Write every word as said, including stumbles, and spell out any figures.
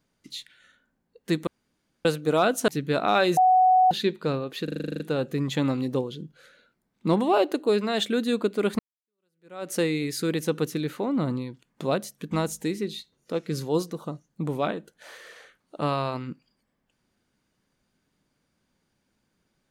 Ты разбираться, тебе, а, из... ошибка, вообще-то ты ничего нам не должен. Но бывает такое, знаешь, люди, у которых не разбираться и ссориться по телефону, они платят пятнадцать тысяч, так из воздуха, бывает. А...